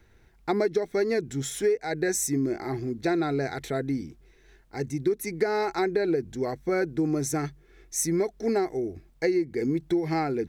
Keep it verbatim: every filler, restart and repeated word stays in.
Amedzɔƒe nye du sue aɖe si me ahũ dzana le atraɖii. Adidoti gã aɖe le dua ƒe domezã si mekuna o eye gemito hã le